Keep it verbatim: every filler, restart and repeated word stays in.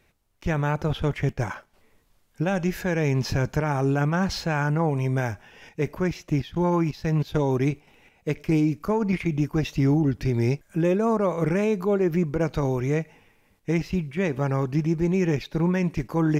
chiamato società. La differenza tra la massa anonima e questi suoi sensori è che i codici di questi ultimi, le loro regole vibratorie, esigevano di divenire strumenti collettivi